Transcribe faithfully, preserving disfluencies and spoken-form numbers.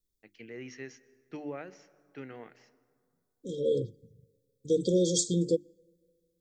¿A quién le dices tú vas, tú no vas? Eh, dentro de esos cinco